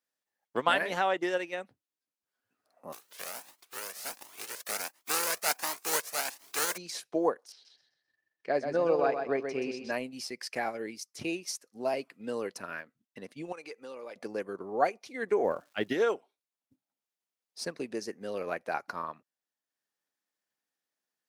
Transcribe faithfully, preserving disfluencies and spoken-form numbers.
Remind right. me how I do that again. Well, it's uh, really simple. You just go to MillerLite.com forward slash dirty sports. Guys, Guys Miller Lite, great, great taste, taste, ninety-six calories, taste like Miller time. And if you want to get Miller Lite delivered right to your door, I do. Simply visit Miller Lite dot com.